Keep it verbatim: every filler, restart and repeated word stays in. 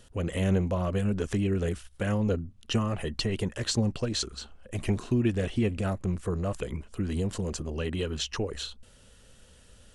When Ann and Bob entered the theater, they found that John had taken excellent places and concluded that he had got them for nothing through the influence of the lady of his choice.